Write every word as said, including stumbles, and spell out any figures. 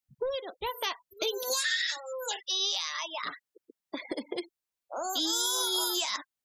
We don't have that big. Yeah, yeah. Yeah.